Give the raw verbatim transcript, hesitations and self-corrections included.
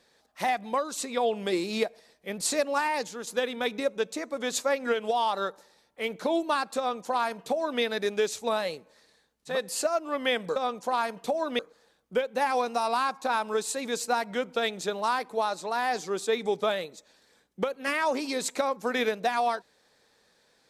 have mercy on me, and send Lazarus that he may dip the tip of his finger in water and cool my tongue, for I am tormented in this flame. Said, son, remember, tongue, for I am tormented, that thou in thy lifetime receivest thy good things, and likewise Lazarus evil things. But now he is comforted, and thou art